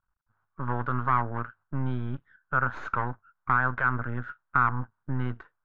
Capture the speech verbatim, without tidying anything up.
fod yn fawr ni yr ysgol ail ganrif am nid